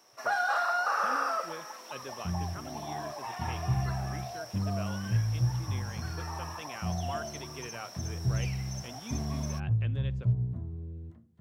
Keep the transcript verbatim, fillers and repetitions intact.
First, come up with a device. Because how many years does it take for research and development, engineering, put something out, market it, get it out to it, right? And you do that, and then it's a